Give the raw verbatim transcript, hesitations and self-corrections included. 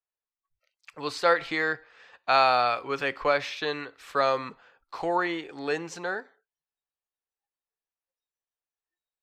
We'll start here uh, with a question from Corey Linsner.